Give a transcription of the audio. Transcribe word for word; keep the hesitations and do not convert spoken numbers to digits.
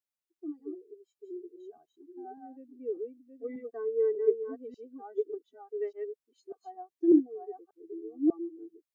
ilişkili ilişki karar verebiliyoruz. O yüzden yani hem ilişki karşılaştı ve işte hayatımız hayatlarının anlamları